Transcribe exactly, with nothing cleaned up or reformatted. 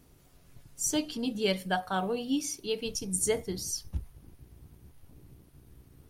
Sakken i d-yerfed aqerruy-is, yaf-itt-id sdat-s.